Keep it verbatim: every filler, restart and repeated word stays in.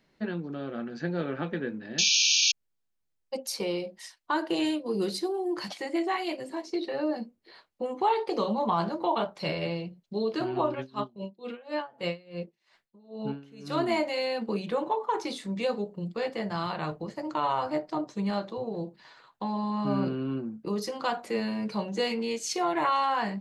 되는구나라는 생각을 하게 됐네. 그치. 하긴, 뭐 요즘 같은 세상에는 사실은 공부할 게 너무 많은 것 같아. 모든 거를 다 음, 공부를 해야 돼. 뭐, 음, 기존에는 뭐 이런 것까지 준비하고 공부해야 되나라고 생각했던 분야도, 어, 음, 요즘 같은 경쟁이 치열한